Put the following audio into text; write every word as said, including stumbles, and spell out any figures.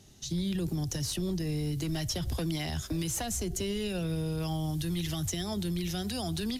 puis l'augmentation des, des matières premières. Mais ça, c'était euh, en deux mille vingt et un, en deux mille vingt-deux. En deux mille